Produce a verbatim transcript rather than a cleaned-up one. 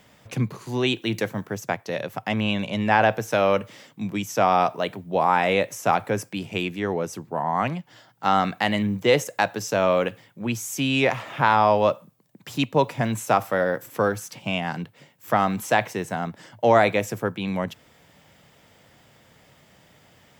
completely different perspective. I mean, in that episode, we saw like why Sokka's behavior was wrong. Um, and in this episode, we see how people can suffer firsthand from sexism, or I guess if we're being more